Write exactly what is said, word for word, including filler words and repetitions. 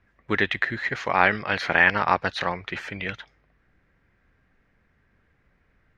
wurde die Küche vor allem als reiner Arbeitsraum definiert.